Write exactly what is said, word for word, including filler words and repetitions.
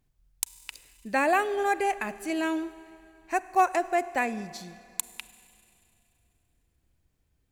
Dala ŋlɔ ɖe ati la ŋu hekɔ eƒe ta yi dzi.